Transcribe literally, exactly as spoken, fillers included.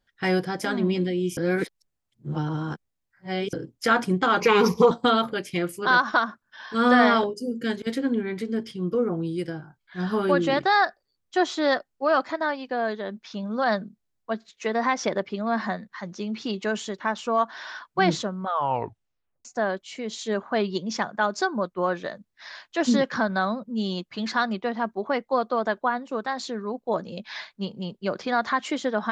还有他家里面的一些啊，还有家庭大战和前夫的啊哈，啊，对。我就感觉这个女人真的挺不容易的。然后也我觉得就是我有看到一个人评论，我觉得他写的评论很很精辟，就是他说为嗯什么的去世会影响到这么多人，就是嗯可能你平常你对他不会过多的关注，但是如果你你你有听到他去世的话。